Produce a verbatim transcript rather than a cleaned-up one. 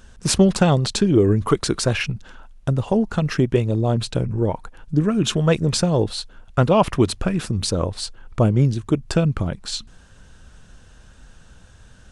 The small towns too are in quick succession, and the whole country being a limestone rock, the roads will make themselves, and afterwards pay for themselves, by means of good turnpikes.